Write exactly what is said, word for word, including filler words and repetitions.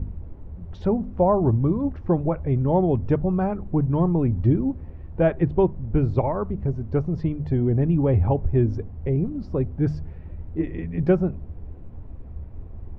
so far removed from what a normal diplomat would normally do that it's both bizarre because it doesn't seem to in any way help his aims. Like this, it, it doesn't